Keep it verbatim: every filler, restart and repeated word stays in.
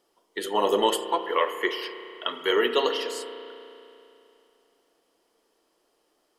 is one of the most popular fish and very delicious.